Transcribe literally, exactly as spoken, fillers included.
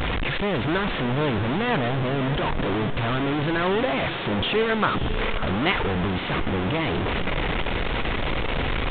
If there's nothing really the matter, then the doctor will tell him he's an old ass and cheer him up, and that will be something to gain.